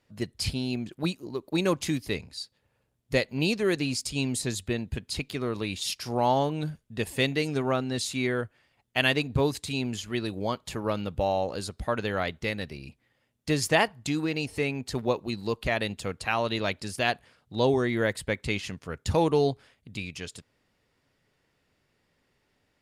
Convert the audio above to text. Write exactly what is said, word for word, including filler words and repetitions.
the teams, we look, we know two things. That neither of these teams has been particularly strong defending the run this year, and I think both teams really want to run the ball as a part of their identity. Does that do anything to what we look at in totality? Like, does that lower your expectation for a total? Do you just